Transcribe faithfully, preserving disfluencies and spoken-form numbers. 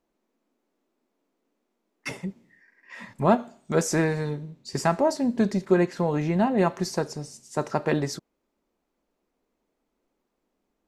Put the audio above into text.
Ouais, bah c'est c'est sympa, c'est une petite collection originale et en plus ça, ça, ça te rappelle des souvenirs.